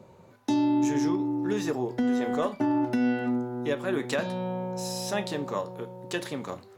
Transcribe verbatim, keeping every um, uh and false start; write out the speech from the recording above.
je joue le zéro, deuxième corde, et après le quatre, cinquième corde, euh, quatrième corde.